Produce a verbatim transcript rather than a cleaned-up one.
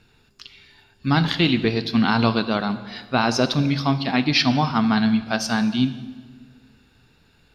من خیلی بهتون علاقه دارم و ازتون میخوام که اگه شما هم منو میپسندین